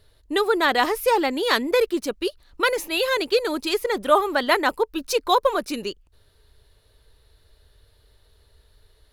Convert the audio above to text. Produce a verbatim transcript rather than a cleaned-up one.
నువ్వు నా రహస్యాలన్నీ అందరికీ చెప్పి, మన స్నేహానికి నువ్వు చేసిన ద్రోహం వల్ల నాకు పిచ్చి కోపమొచ్చింది.